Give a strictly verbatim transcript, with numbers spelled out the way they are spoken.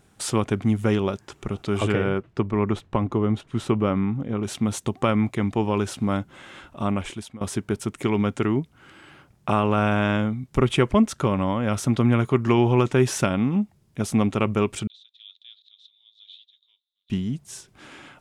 svatební vejlet, protože okay. to bylo dost punkovým způsobem. Jeli jsme stopem, kempovali jsme a našli jsme asi pět set kilometrů. Ale proč Japonsko, no? Já jsem to měl jako dlouholetý sen. Já jsem tam teda byl před deseti lety a chtěl jsem ho zažít jako víc.